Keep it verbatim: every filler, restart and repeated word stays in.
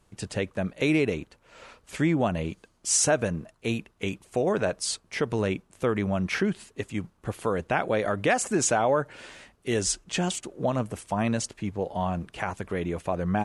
to take them. eight eight eight, three one eight, seven eight eight four. That's eight eight eight, three one, truth if you prefer it that way. Our guest this hour is just one of the finest people on Catholic radio, Father Matt